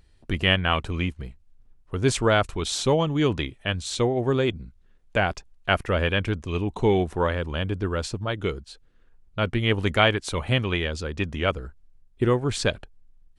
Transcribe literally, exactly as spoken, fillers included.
began now to leave me, for this raft was so unwieldy and so overladen that, after I had entered the little cove where I had landed the rest of my goods, not being able to guide it so handily as I did the other, it overset,